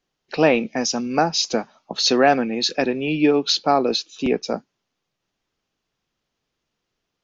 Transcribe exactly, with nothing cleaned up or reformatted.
acclaim as a Master of Ceremonies at New York's Palace Theatre.